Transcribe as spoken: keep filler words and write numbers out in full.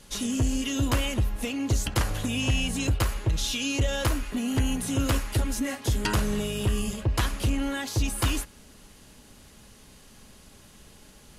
She'd do anything just to please you, and she doesn't mean to, it comes naturally. I can't lie, she sees